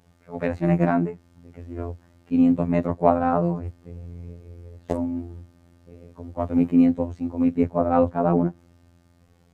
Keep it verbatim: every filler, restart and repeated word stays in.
operaciones grandes, de que si yo, quinientos metros cuadrados, este, son eh, como cuatro mil quinientos o cinco mil pies cuadrados cada una.